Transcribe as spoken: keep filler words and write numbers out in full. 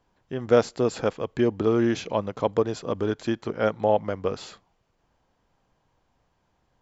investors have appeared bullish on the company's ability to add more members.